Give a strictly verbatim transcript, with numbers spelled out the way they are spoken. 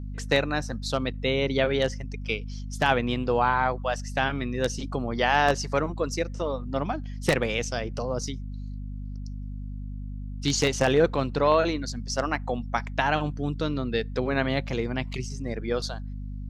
externa se empezó a meter, ya veías gente que estaba vendiendo aguas, que estaban vendiendo así como ya si fuera un concierto normal, cerveza y todo así. Sí, se salió de control y nos empezaron a compactar a un punto en donde tuve una amiga que le dio una crisis nerviosa.